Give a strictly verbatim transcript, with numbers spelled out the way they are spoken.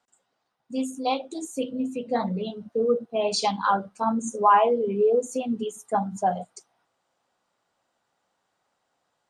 This led to significantly improved patient outcomes while reducing discomfort.